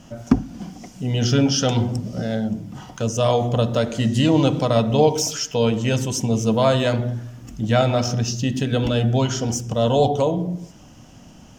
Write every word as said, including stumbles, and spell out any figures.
І між іншим казав про такий дивний парадокс, що Ісус називає Яна Хрестителем найбільшим з пророків,